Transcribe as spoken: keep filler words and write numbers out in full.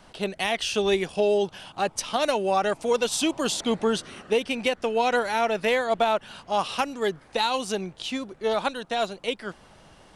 can actually hold a ton of water. For the super scoopers, they can get the water out of there about one hundred thousand acre